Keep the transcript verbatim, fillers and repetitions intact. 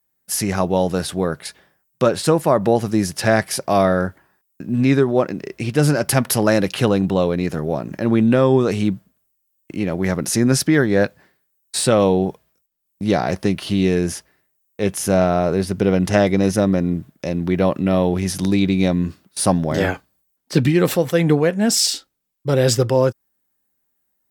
see how well this works. But so far, both of these attacks are neither one. He doesn't attempt to land a killing blow in either one. And we know that he, you know, we haven't seen the spear yet. So yeah, I think he is, it's, uh, there's a bit of antagonism and, and we don't know, he's leading him somewhere. Yeah. It's a beautiful thing to witness, but as the bullet